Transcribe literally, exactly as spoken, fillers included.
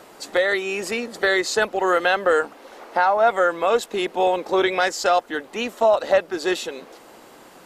It's very easy. It's very simple to remember. However, most people, including myself, your default head position